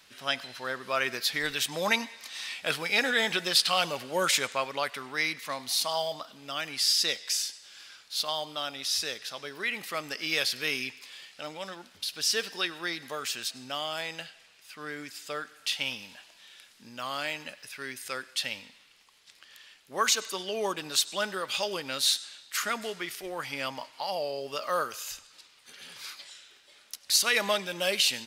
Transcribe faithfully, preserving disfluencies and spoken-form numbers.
Thankful for everybody that's here this morning. As we enter into this time of worship, I would like to read from Psalm ninety-six. Psalm ninety-six. I'll be reading from the E S V, and I'm going to specifically read verses nine through thirteen. nine through thirteen. Worship the Lord in the splendor of holiness. Tremble before him, all the earth. Say among the nations,